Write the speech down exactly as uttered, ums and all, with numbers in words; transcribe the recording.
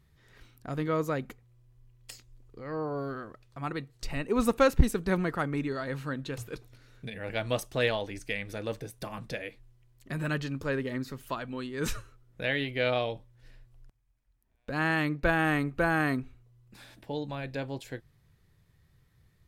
I think I was like, uh, I might have been ten. It was the first piece of Devil May Cry Meteor I ever ingested. And you're like, I must play all these games. I love this Dante. And then I didn't play the games for five more years. There you go. Bang, bang, bang. Pull my devil trigger.